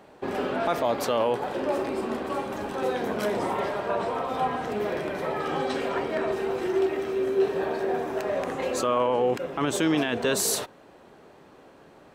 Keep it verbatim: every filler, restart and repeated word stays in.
I thought so. So I'm assuming that this